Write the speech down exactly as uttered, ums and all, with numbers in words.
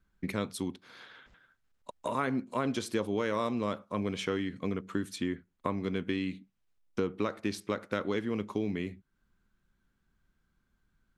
cancelled. I'm I'm just the other way. I'm like, I'm going to show you. I'm going to prove to you. I'm going to be the black this, black that, whatever you want to call me.